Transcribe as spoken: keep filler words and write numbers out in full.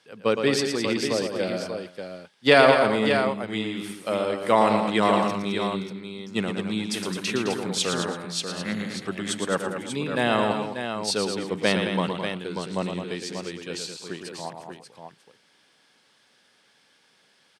But, but basically, he's, he's like, like, uh, like uh, yeah, I mean, yeah, I mean we've uh, gone beyond, beyond the mean, you know, the needs for material concern, concern and, and produce whatever we need now. now so, so we've abandoned money, abandoned money, money basically just creates conflict.